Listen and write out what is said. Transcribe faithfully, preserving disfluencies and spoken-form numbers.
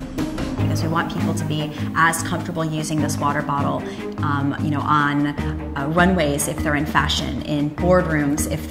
Because we want people to be as comfortable using this water bottle, um, you know, on uh, runways if they're in fashion, in boardrooms if